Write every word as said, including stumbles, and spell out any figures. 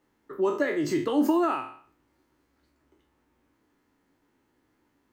我带你去兜风啊！